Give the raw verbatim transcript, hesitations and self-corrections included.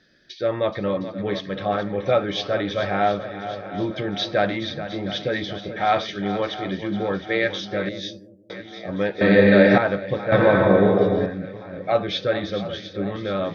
So I'm not going to waste my time with other studies I have, Lutheran studies, doing studies with the pastor, and he wants me to do more advanced studies. Um, and I had to put them on hold. And other studies I was doing, uh,